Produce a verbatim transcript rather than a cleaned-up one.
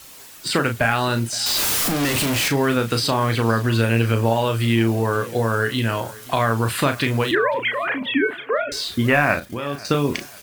sort of balance making sure that the songs are representative of all of you, or, or you know, are reflecting what you're doing? Yeah, well, so